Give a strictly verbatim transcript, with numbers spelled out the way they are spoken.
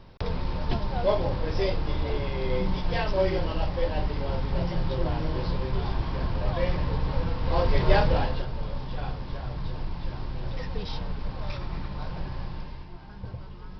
Comunque, senti, eh, ti chiamo io non appena arrivo alla abitazione trovare, adesso vedo studiare, va bene? Ok, ti abbraccio. Ciao, ciao, ciao, ciao. Capisci?